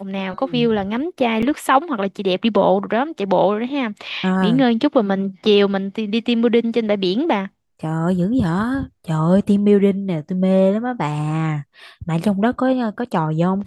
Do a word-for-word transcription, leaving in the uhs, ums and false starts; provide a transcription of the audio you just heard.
nào có view là ngắm trai lướt sóng hoặc là chị đẹp đi bộ rồi đó, chạy bộ rồi đó ha. Nghỉ À, ngơi một chút rồi mình chiều mình đi, đi team building trên bãi biển bà. trời ơi dữ vậy. Trời ơi team building nè tôi mê lắm á bà. Mà trong đó có có trò gì không?